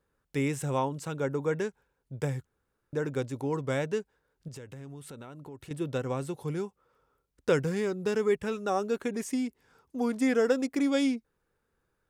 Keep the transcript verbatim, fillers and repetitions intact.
तेज़ हवाउनि सां गॾोगॾु दहिकंदड़ गजगोड़ बैदि जॾहिं मूं सनान कोठीअ जो दरवाज़ो खोलियो, तॾहिं अंदरि वेठल नांग खे ॾिसी मुंहिंजी रड़ि निकिरी वेई।